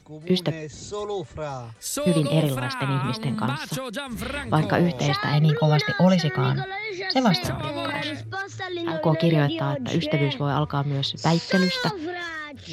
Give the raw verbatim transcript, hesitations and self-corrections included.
ystävä hyvin erilaisten ihmisten kanssa. Vaikka yhteistä ei niin kovasti olisikaan, se vasta on rikkaus. L K kirjoittaa, että ystävyys voi alkaa myös väittelystä